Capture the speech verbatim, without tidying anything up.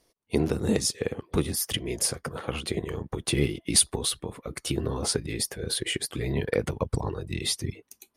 Индонезия будет стремиться к нахождению путей и способов активного содействия осуществлению этого плана действий.